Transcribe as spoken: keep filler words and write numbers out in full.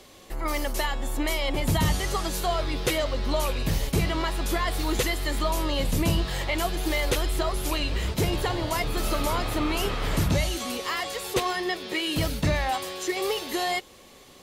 About this man, his eyes, they told a story filled with glory. Here to my surprise, he was just as lonely as me. And oh, this man looked so sweet. Can you tell me why it took so long to me? Baby, I just wanna be your girl. Treat me good.